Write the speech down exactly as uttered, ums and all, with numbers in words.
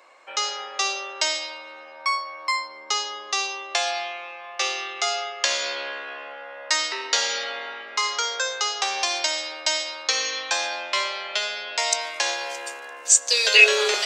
Studio.